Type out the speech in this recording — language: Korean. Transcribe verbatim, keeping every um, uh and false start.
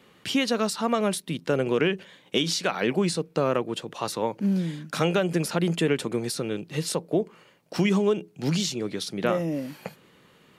피해자가 사망할 수도 있다는 거를 A씨가 알고 있었다라고 저 봐서 음. 강간 등 살인죄를 적용했었는 했었고 구형은 무기징역이었습니다. 네.